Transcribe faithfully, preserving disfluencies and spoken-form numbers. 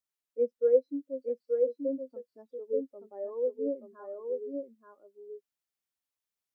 Inspiration from inspiration from from biology and biology and how evolution